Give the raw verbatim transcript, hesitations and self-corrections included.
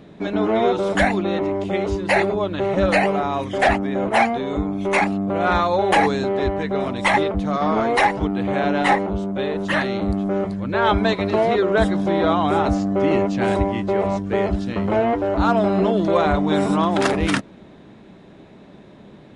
Man, no real school education, so what in the hell what I was gonna be able to do? But I always did pick on the guitar, you put the hat out for spare change. Well, now I'm making this here record for y'all, and I'm still trying to get your spare change. I don't know why I went wrong, it ain't